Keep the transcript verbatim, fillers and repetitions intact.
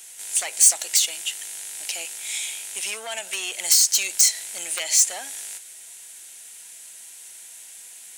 It's like the stock exchange, okay? If you want to be an astute investor,